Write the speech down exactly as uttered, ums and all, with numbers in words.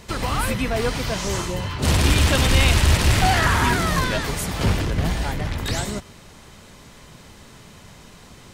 次は避けた方がいいかもね。自分が遅かったな。あなたやるわ。